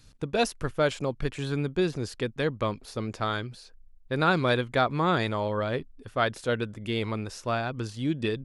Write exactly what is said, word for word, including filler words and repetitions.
The best professional pitchers in the business get their bumps sometimes. And I might have got mine all right if I'd started the game on the slab as you did